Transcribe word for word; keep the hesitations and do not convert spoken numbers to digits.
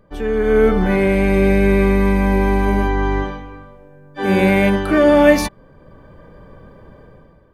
to me. In Christ